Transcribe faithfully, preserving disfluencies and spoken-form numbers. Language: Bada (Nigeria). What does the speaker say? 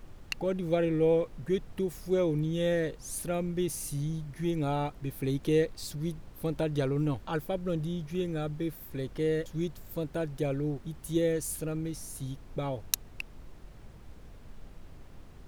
Cote d'Ivoire lɔ dzoe tofua oniɛ sran besi dzoe ŋa be flɛkɛ sweet Fanta Diallo nɔ. Alpha Blondy dzoe ŋa be flɛkɛ sweet Fanta Diallo itiɛ sran besi kpao.